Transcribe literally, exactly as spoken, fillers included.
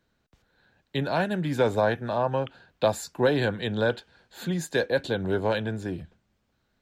In einem dieser Seitenarme, das Graham Inlet, fließt der Atlin River in den See.